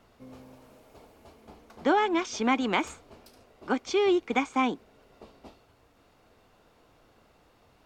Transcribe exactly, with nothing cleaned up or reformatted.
ドアが閉まります。ご注意ください。